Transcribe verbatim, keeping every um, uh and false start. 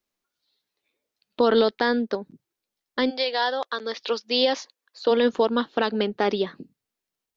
Por lo tanto, han llegado a nuestros días solo en forma fragmentaria.